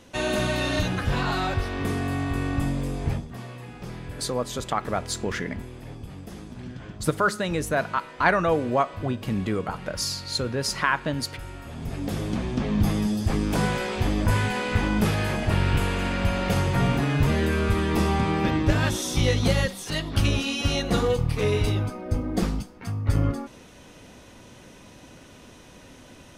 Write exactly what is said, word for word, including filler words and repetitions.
So let's just talk about the school shooting. So the first thing is that I, I don't know what we can do about this. So this happens. Wenn das hier jetzt im Kino käme.